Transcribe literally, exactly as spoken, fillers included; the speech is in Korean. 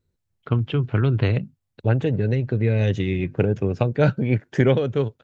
그럼 좀 별론데? 완전 연예인급이어야지. 그래도 성격이 들어도